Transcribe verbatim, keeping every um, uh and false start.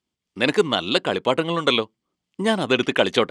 നിനക്ക് നല്ല കളിപ്പാട്ടങ്ങളുണ്ടല്ലോ. ഞാൻ അതെടുത്ത് കളിച്ചോട്ടെ.